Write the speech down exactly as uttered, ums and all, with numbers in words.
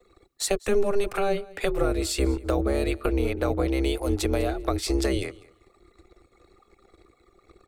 सेप्तेम्बरनिफ्राय फेब्रुआरिसिम दावबायारिफोरनि दावबायनायनि अनजिमाया बांसिन जायो।